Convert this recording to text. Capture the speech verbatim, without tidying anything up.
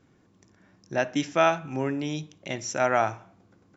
Latifa Murni and Sarah